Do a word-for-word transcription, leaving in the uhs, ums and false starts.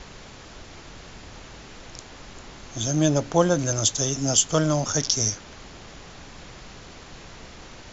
замена поля для настольного хоккея